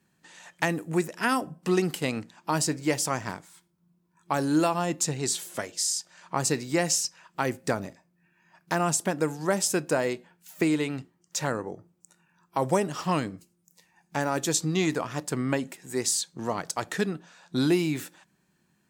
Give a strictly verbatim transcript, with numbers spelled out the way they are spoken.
And without blinking, I said, yes, I have. I lied to his face. I said, yes, I've done it. And I spent the rest of the day feeling terrible. I went home and I just knew that I had to make this right. I couldn't leave